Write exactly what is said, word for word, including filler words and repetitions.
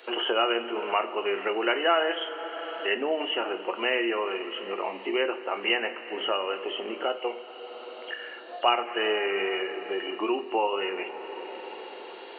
Esto se da dentro de un marco de irregularidades, denuncias de por medio del señor Ontiveros, también expulsado de este sindicato, parte del grupo de